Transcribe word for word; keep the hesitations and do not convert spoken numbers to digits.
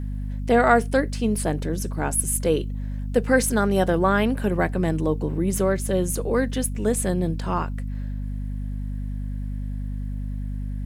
There are thirteen centers across the state. The person on the other line could recommend local resources or just listen and talk.